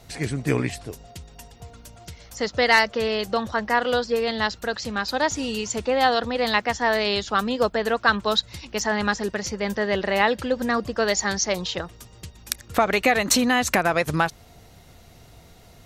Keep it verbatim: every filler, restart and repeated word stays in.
Es que es un tío listo. Se espera que don Juan Carlos llegue en las próximas horas y se quede a dormir en la casa de su amigo Pedro Campos, que es además el presidente del Real Club Náutico de Sanxenxo. Fabricar en China es cada vez más